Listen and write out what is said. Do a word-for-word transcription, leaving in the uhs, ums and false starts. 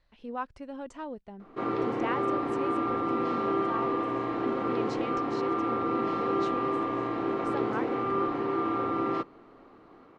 He walked to the hotel with them, dazzled with haze of perfume and flowers, under the enchanting shifting green of great trees, of some Margaret.